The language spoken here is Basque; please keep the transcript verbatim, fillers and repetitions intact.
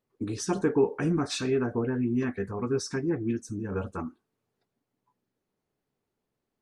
Gizarteko hainbat sailetako eragileak eta ordezkariak biltzen dira bertan.